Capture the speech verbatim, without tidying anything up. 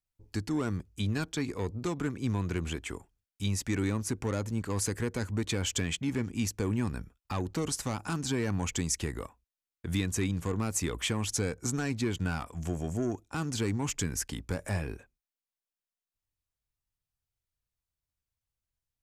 tytułem Inaczej o dobrym i mądrym życiu. Inspirujący poradnik o sekretach bycia szczęśliwym i spełnionym. Autorstwa Andrzeja Moszczyńskiego. Więcej informacji o książce znajdziesz na w w w kropka andrzej moszczyński kropka p l.